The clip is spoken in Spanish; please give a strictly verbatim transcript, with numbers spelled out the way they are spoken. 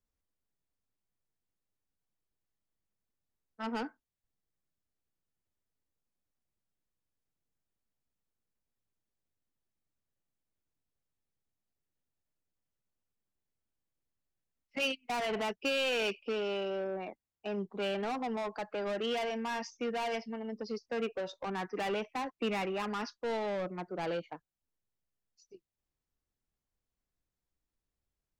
Ajá. Sí, la verdad que, que entre, ¿no? Como categoría de más ciudades, monumentos históricos o naturaleza, tiraría más por naturaleza. Sí.